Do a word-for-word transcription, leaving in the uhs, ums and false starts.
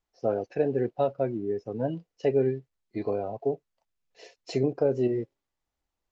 있어요. 트렌드를 파악하기 위해서는 책을 읽어야 하고, 지금까지